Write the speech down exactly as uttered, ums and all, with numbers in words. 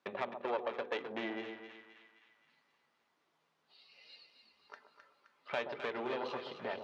ทำตัวปกติดีใครจะไปรู้แล้วว่าเขาคิดแบบ